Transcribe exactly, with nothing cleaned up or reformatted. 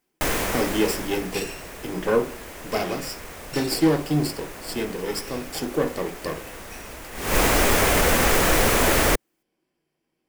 Al día siguiente, en Raw, Dallas venció a Kingston, siendo esta su cuarta victoria.